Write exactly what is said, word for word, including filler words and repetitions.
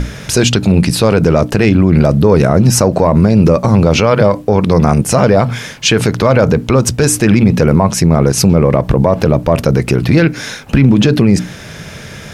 pedepsește cu închisoare de la trei luni la doi ani sau cu amendă angajarea, ordonanțarea și efectuarea de plăți peste limitele maxime ale sumelor aprobate la partea de cheltuieli prin bugetul